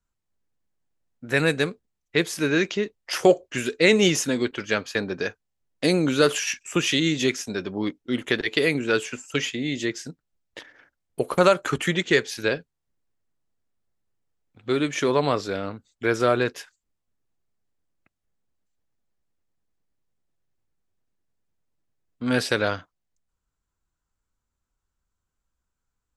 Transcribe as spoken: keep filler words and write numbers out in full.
Denedim. Hepsi de dedi ki çok güzel. En iyisine götüreceğim seni dedi. En güzel sushi sushi'yi yiyeceksin dedi. Bu ülkedeki en güzel şu sushi'yi yiyeceksin. O kadar kötüydü ki hepsi de. Böyle bir şey olamaz ya. Rezalet. Mesela.